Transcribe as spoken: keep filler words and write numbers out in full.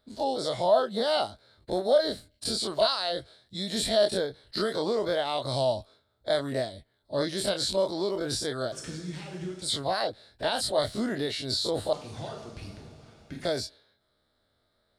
Oh, is it hard? Yeah. But what if, to survive, you just had to drink a little bit of alcohol every day? Or you just had to smoke a little bit of cigarettes because you had to do it to survive? That's why food addiction is so fucking hard for people. Because